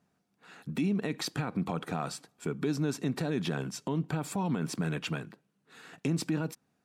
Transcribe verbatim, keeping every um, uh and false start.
dem Expertenpodcast für Business Intelligence und Performance Management. Inspiration